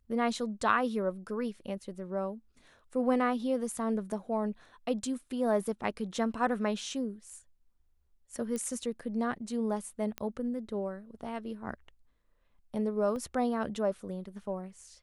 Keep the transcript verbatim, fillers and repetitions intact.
Then I shall die here of grief, answered the roe. For when I hear the sound of the horn, I do feel as if I could jump out of my shoes. So his sister could not do less than open the door with a heavy heart, and the roe sprang out joyfully into the forest.